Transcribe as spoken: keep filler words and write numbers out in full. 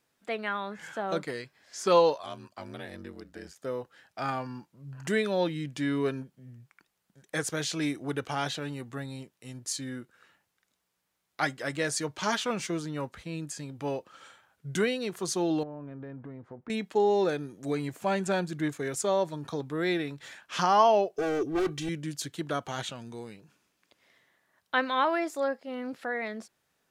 Thing else. So Okay, so um, I'm gonna end it with this though. Um, doing all you do, and especially with the passion you're bringing into, I I guess your passion shows in your painting, but doing it for so long and then doing it for people, and when you find time to do it for yourself and collaborating, how or what do you do to keep that passion going? I'm always looking for